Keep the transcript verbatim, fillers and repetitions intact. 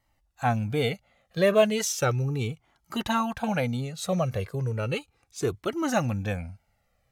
आं बे लेबानिज जामुंनि गोथाव थावनायनि समानथायखौ नुनानै जोबोद मोजां मोनदों।